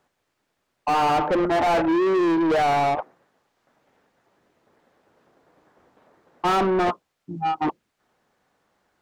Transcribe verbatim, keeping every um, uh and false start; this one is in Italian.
Ah, che meraviglia! Mamma mia!